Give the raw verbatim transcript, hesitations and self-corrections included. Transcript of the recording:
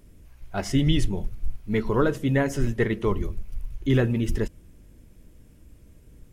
Asimismo, mejoró las finanzas del territorio y la administración.